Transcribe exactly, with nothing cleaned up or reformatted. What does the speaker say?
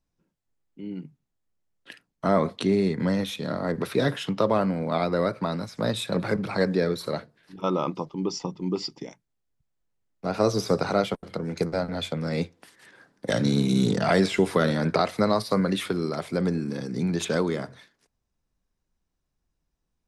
امم. اه اوكي ماشي، اه يبقى في اكشن طبعا وعداوات مع ناس، ماشي، انا بحب الحاجات دي قوي الصراحه. لا لا، انت هتنبسط هتنبسط يعني. لا خلاص، بس ما تحرقش اكتر من كده يعني، عشان أنا ايه يعني، عايز اشوفه يعني. انت عارف ان انا اصلا ماليش في الافلام ال- الانجليش قوي يعني.